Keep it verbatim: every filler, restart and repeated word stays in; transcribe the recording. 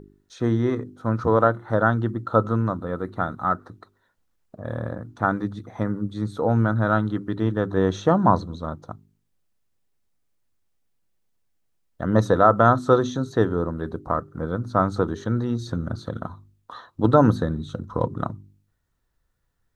şeyi sonuç olarak herhangi bir kadınla da ya da kendi artık e, kendi ci- hem cinsi olmayan herhangi biriyle de yaşayamaz mı zaten? Ya mesela ben sarışın seviyorum dedi partnerin. Sen sarışın değilsin mesela. Bu da mı senin için problem?